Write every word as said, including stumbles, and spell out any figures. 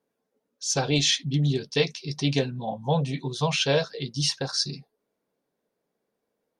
Sa riche bibliothèque est également vendue aux enchères et dispersée.